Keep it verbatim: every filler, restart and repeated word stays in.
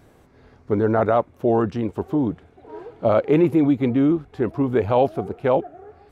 when they're not out foraging for food. Uh, anything we can do to improve the health of the kelp